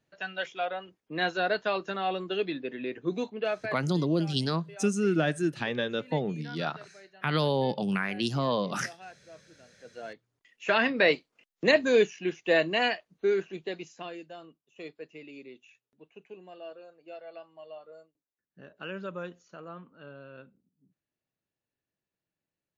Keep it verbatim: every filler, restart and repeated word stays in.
观众的问题呢？这是来自台南的凤梨呀。Hello， 翁来你好。Şahin Bey, ne böğüslükte, ne böğüslükte bir sayıdan söhbət eləyirik. Bu tutulmaların, yaralanmaların. Ali Rıza Bey, salam.